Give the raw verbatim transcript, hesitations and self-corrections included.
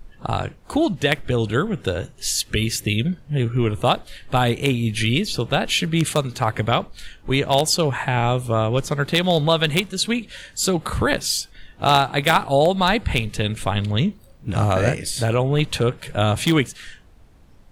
Uh, cool deck builder with the space theme, who would have thought, by A E G, so that should be fun to talk about. We also have uh, what's on our table in Love and Hate this week. So Chris, uh, I got all my paint in finally. Nice. Uh, that, that only took uh, a few weeks.